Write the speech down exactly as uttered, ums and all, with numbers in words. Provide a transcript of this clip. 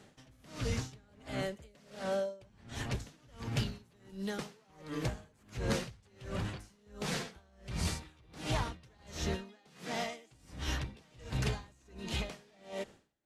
And in love, but you don't even know what love could do to us. We are brash and reckless, made of glass and carrots.